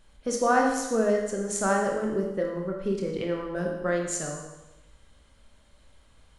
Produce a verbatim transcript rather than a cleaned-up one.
His wife's words and the sigh that went with them were repeated in a remote brain cell.